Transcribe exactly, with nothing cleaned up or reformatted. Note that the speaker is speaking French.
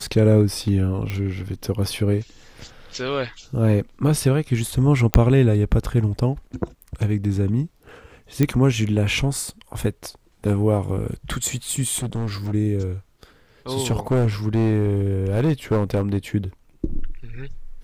ce cas-là aussi, hein, je, je vais te rassurer. C'est vrai. Ouais, moi c'est vrai que justement j'en parlais là il y a pas très longtemps avec des amis. Je sais que moi j'ai eu de la chance en fait d'avoir euh, tout de suite su ce dont je voulais, euh, oh. ce sur quoi je voulais euh, aller, tu vois, en termes d'études. Mm-hmm.